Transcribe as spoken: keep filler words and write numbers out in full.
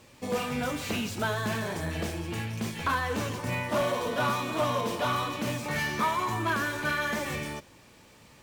Oh no, she's mine. I would hold on, hold on with all my